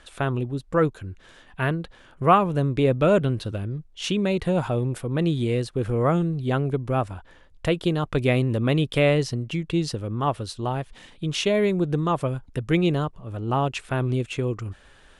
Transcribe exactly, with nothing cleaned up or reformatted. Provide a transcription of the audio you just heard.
family was broken, and, rather than be a burden to them, she made her home for many years with her own younger brother, taking up again the many cares and duties of a mother's life in sharing with the mother the bringing up of a large family of children.